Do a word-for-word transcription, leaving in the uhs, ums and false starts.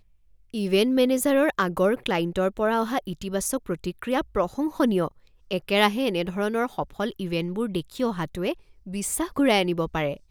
Event মেনেজাৰৰ আগৰ ক্লাইণ্টৰ পৰা অহা ইতিবাচক প্ৰতিক্ৰিয়া প্ৰশংসনীয়। একেৰাহে এনেধৰণৰ সফল ইভেণ্টবোৰ দেখি অহাটোৱে বিশ্বাস ঘূৰাই আনিব পাৰে।